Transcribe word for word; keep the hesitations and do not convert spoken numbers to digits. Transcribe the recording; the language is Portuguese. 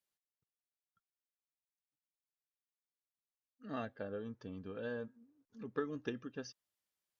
Ah, cara, eu entendo. É, eu perguntei porque assim,